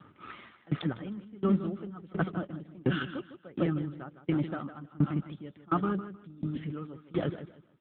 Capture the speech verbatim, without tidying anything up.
Als Laienphilosophin habe ich erstmal ein bisschen geschützt bei Ihrem Satz, den ich da am Anfang zitiert habe, die Philosophie als